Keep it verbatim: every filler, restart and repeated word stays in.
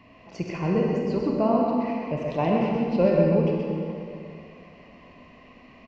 Cicale ist so gebaut, dass kleine Flugzeuge Not